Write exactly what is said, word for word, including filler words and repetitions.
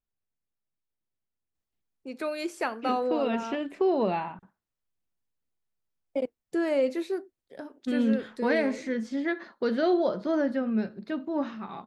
你终于想到我了。吃醋了。对，就是，就嗯，是，我也是。其实我觉得我做的就没就不好，